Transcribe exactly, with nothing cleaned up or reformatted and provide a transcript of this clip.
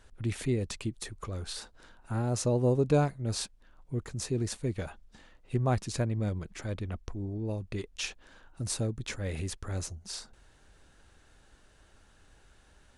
but he feared to keep too close, as, although the darkness would conceal his figure, he might at any moment tread in a pool or ditch, and so betray his presence.